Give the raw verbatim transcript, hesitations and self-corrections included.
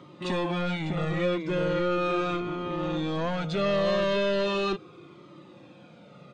که بین یدی حاجات